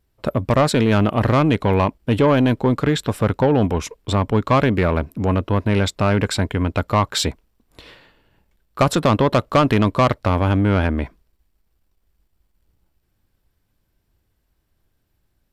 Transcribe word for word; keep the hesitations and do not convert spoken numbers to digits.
Brasilian rannikolla jo ennen kuin Christopher Columbus saapui Karibialle vuonna tuhatneljäsataayhdeksänkymmentäkaksi. Katsotaan tuota Cantinon karttaa vähän myöhemmin.